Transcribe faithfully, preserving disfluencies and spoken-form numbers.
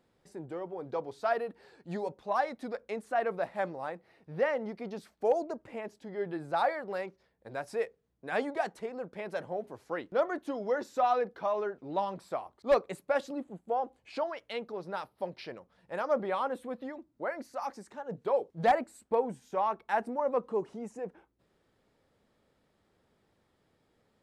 and durable and double-sided. You apply it to the inside of the hemline. Then you can just fold the pants to your desired length, and that's it. Now you got tailored pants at home for free. Number two, wear solid colored long socks. Look, especially for fall, showing ankle is not functional. And I'm gonna be honest with you, wearing socks is kind of dope. That exposed sock adds more of a cohesive